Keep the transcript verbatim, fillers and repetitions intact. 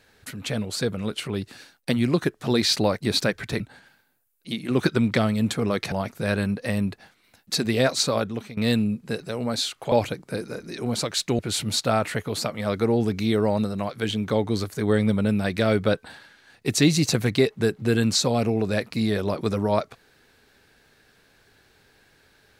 from Channel seven, literally, and you look at police like your State Protect, you look at them going into a locale like that, and and to the outside looking in, they're, they're almost aquatic. They're, they're almost like stormtroopers from Star Trek or something. They've got all the gear on and the night vision goggles if they're wearing them, and in they go. But it's easy to forget that that inside all of that gear, like with a right